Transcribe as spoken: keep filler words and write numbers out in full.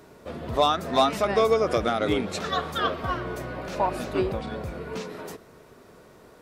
Van, van szakdolgozatod? Ne haragudj. Nincs. Faszti.